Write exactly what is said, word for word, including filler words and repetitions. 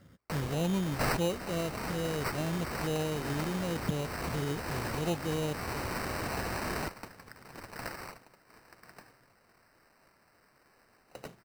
The woman was short back there on the floor reading her book to a little girl.